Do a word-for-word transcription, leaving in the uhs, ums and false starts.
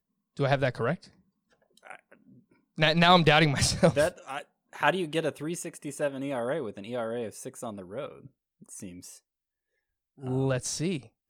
Do I have that correct? I, now, now I'm doubting myself. That I, how do you get a three sixty-seven E R A with an E R A of six on the road? It seems. Um, Let's see.